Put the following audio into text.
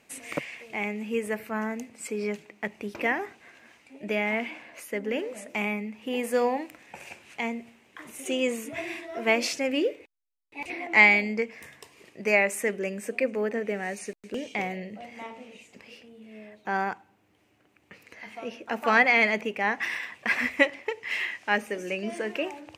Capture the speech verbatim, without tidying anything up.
and he's Afan, Sijat, Atika, their siblings, and he's Om, and she's Vaishnavi, and their siblings. Okay, both of them are siblings, and uh, Afan and Atika are siblings. Okay.